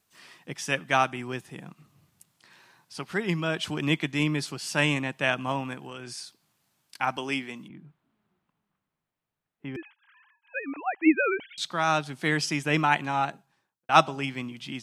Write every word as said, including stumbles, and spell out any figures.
except God be with him. So pretty much what Nicodemus was saying at that moment was, I believe in you. He was saying, like these other scribes and Pharisees, they might not, I believe in you, Jesus.